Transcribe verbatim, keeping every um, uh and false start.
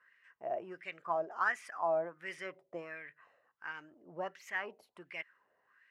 Uh, you can call us or visit their um, website to get